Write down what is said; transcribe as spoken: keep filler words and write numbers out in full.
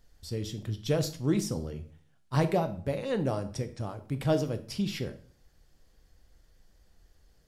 because just recently I got banned on TikTok because of a t-shirt.